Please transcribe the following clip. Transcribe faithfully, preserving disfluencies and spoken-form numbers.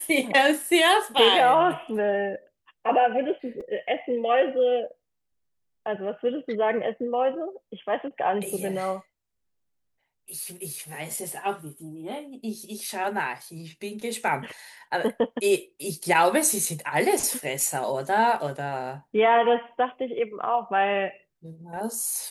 Sehr, sehr fein. Durchaus, ne. Aber würdest du, äh, essen Mäuse, also was würdest du sagen, essen Mäuse? Ich weiß es gar nicht so Ja, genau. ich, ich weiß es auch nicht. Ja, Ich, ich schaue nach. Ich bin gespannt. Aber ich, ich glaube, sie sind Allesfresser, oder? Oder Ja, das dachte ich eben auch, weil was?